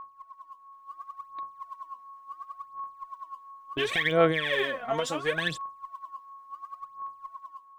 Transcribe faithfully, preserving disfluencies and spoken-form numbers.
Yo es que creo que ambas opciones